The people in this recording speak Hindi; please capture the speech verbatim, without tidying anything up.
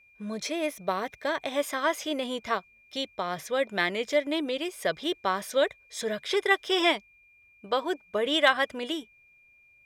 मुझे इस बात का एहसास ही नहीं था कि पासवर्ड मैनेजर ने मेरे सभी पासवर्ड सुरक्षित रखे हैं। बहुत बड़ी राहत मिली।